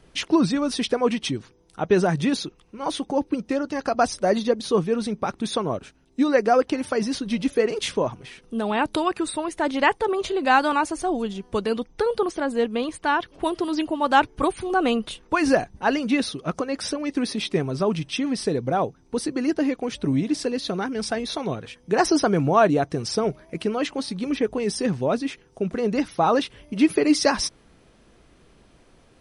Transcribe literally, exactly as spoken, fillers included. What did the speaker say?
exclusiva do sistema auditivo. Apesar disso, nosso corpo inteiro tem a capacidade de absorver os impactos sonoros. E o legal é que ele faz isso de diferentes formas. Não é à toa que o som está diretamente ligado à nossa saúde, podendo tanto nos trazer bem-estar quanto nos incomodar profundamente. Pois é, além disso, a conexão entre os sistemas auditivo e cerebral possibilita reconstruir e selecionar mensagens sonoras. Graças à memória e à atenção é que nós conseguimos reconhecer vozes, compreender falas e diferenciar